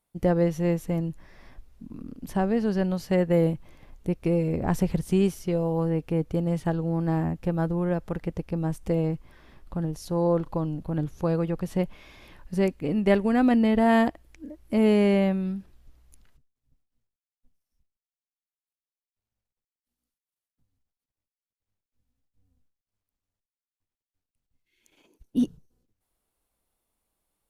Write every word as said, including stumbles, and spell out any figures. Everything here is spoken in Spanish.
a veces en, ¿sabes? O sea, no sé, de, de que hace ejercicio o de que tienes alguna quemadura porque te quemaste con el sol, con, con el fuego, yo qué sé. O sea, que de alguna manera, em, y